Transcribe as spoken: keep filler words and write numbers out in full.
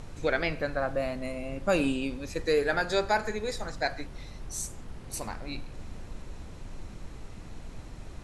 Sicuramente andrà bene. Poi siete, la maggior parte di voi sono esperti. S- Insomma, i-